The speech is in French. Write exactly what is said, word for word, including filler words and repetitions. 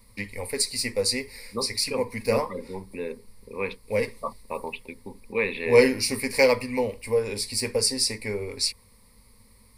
Et en fait, ce qui s'est passé, c'est que six mois plus tard, par exemple, euh, ouais, je- ouais, ah, pardon, je te coupe. Ouais, j'ai. ouais, je le fais très rapidement. Tu vois, ce qui s'est passé, c'est que